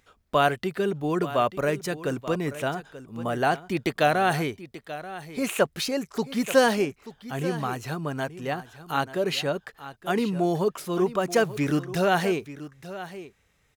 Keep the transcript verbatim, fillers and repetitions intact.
Particle board वापरायच्या कल्पनेचा मला तिटकारा आहे. हे सपशेल चुकीचं आहे आणि माझ्या मनातल्या आकर्षक आणि मोहक स्वरूपाच्या विरुद्ध आहे.